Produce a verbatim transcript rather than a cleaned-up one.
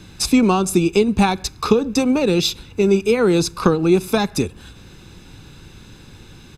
next few months, the impact could diminish in the areas currently affected.